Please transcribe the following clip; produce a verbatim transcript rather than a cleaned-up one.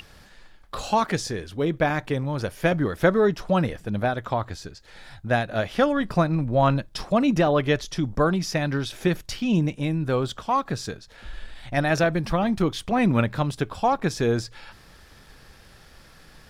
caucuses way back in, what was that, February, February twentieth, the Nevada caucuses, that uh, Hillary Clinton won twenty delegates to Bernie Sanders' fifteen in those caucuses. And as I've been trying to explain when it comes to caucuses,